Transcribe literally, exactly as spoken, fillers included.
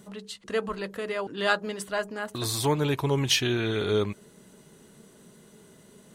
fabrici treburile care le administrați dumneavoastră? Zonele economice